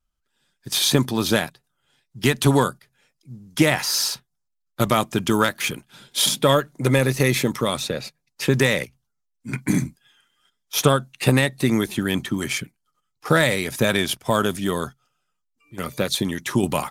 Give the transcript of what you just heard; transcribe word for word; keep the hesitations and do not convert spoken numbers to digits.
It's as simple as that. Get to work. Guess about the direction. Start the meditation process today. Start connecting with your intuition. Pray if that is part of your, you know, if that's in your toolbox.